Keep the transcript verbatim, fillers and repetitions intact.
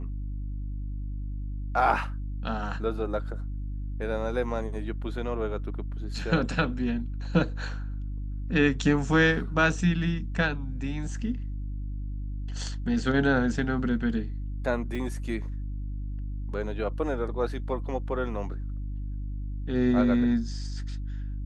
Ah, Ah, los dos la ca- eran Alemania. Yo puse Noruega, tú que pusiste yo ahí. también. Eh, ¿quién fue Vasily Kandinsky? Me suena ese nombre, Pere. Kandinsky. Bueno, yo voy a poner algo así por como por el nombre. Hágale. Es